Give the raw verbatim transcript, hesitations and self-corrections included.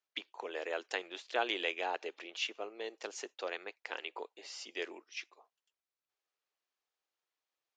piccole realtà industriali legate principalmente al settore meccanico e siderurgico.